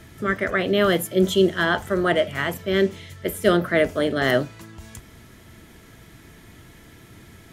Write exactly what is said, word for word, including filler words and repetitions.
Market right now, it's inching up from what it has been, but still incredibly low.